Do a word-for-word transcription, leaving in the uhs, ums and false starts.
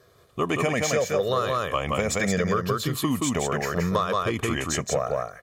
They're becoming, becoming self-reliant by investing in emergency food storage from My Patriot Supply.